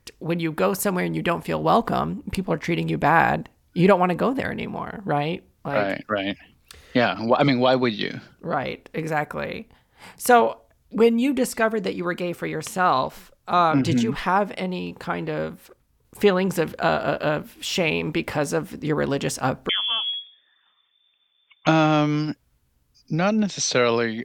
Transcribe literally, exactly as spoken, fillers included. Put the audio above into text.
when you go somewhere and you don't feel welcome, people are treating you bad, you don't want to go there anymore, right? Like, right, right. Yeah. Well, I mean, why would you? Right, exactly. So when you discovered that you were gay for yourself, um, mm-hmm. did you have any kind of feelings of uh, of shame because of your religious upbringing? Um, not necessarily.